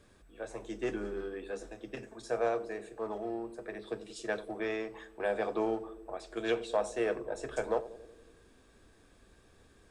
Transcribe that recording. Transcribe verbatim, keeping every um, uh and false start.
Il va s'inquiéter de, il va s'inquiéter de vous, ça va, vous avez fait bonne route, ça peut être difficile à trouver, vous voulez un verre d'eau. Voilà, c'est plutôt des gens qui sont assez, assez prévenants.